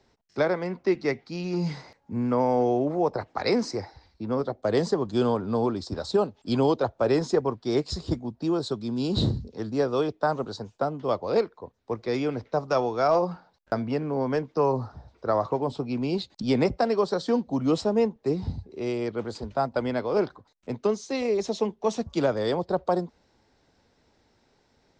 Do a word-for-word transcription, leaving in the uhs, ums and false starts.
Claramente que aquí no hubo transparencia. Y no hubo transparencia porque no, no hubo licitación. Y no hubo transparencia porque ex ejecutivos de Soquimich el día de hoy estaban representando a Codelco. Porque había un staff de abogados, también en un momento trabajó con Soquimich. Y en esta negociación, curiosamente, eh, representaban también a Codelco. Entonces, esas son cosas que las debemos transparentar.